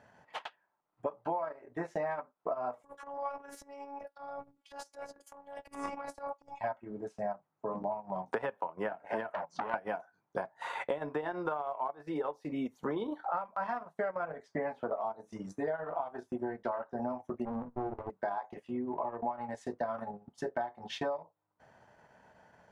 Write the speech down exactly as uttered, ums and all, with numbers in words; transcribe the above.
But boy, this amp, uh, for a while listening, um, just does it for me. I can see myself being happy with this amp for a long, long time. The headphone, yeah. Headphones, yeah, yeah, yeah. That. And then the Odyssey L C D three? Um, I have a fair amount of experience with the Odysseys. They are obviously very dark. They're known for being really back. If you are wanting to sit down and sit back and chill,